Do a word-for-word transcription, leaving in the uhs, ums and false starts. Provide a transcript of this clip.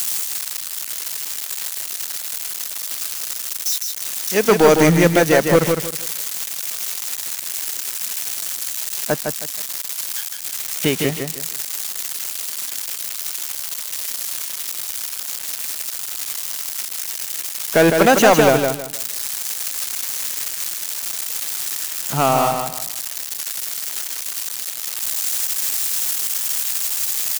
ये तो बहुत इजी अपना जयपुर। अच्छा ठीक है, कल्पना चावला। हाँ